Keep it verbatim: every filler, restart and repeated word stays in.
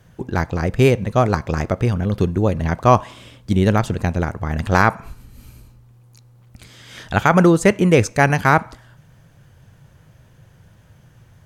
หลากหลายเพศและก็หลากหลายประเภทของนักลงทุนด้วยนะครับก็ยินดีต้อนรับสู่การตลาดวายนะครับเอาละครับมาดูเซตอินเด็กซ์กันนะครับ